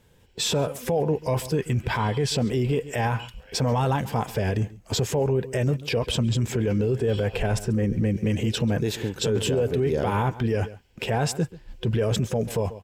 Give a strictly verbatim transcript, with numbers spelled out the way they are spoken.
så får du ofte en pakke, som ikke er, som er meget langt fra færdig. Og så får du et andet job, som ligesom følger med det at være kæreste med en, med en, med en heteromand. Så det betyder, at du ikke bare bliver kæreste, du bliver også en form for